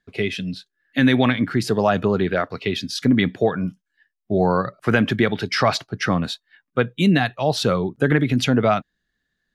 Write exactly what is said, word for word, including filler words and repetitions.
applications, and they want to increase the reliability of their applications. It's going to be important for, for them to be able to trust Patronus. But in that also, they're going to be concerned about